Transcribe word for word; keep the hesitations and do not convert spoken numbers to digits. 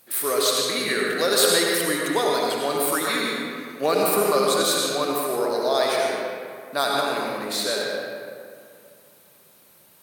for us to be here. Let us make three dwellings, one for you, one for Moses, and one for Elijah, not knowing what he said.